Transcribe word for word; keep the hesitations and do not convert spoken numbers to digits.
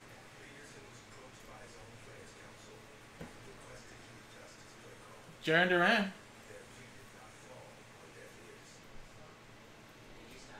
Jaren Duran.